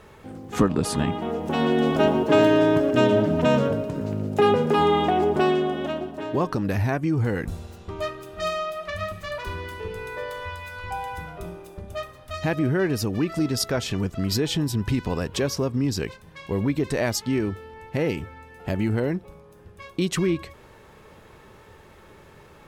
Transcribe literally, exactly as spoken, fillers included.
for listening. Welcome to Have You Heard? Have You Heard is a weekly discussion with musicians and people that just love music, where we get to ask you, hey, have you heard? Each week,